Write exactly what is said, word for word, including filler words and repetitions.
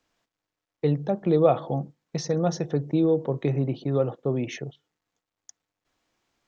El tackle bajo es el más efectivo porque es dirigido a los tobillos.